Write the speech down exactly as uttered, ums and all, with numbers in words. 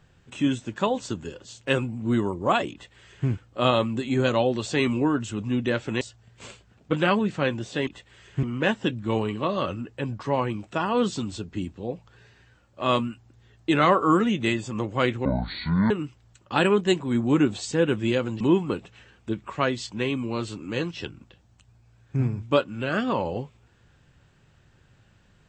accused the cults of this, and we were right, hmm. um, that you had all the same words with new definitions. But now we find the same method going on and drawing thousands of people. Um, in our early days in the White Horse, I don't think we would have said of the Evans movement that Christ's name wasn't mentioned. Hmm. But now,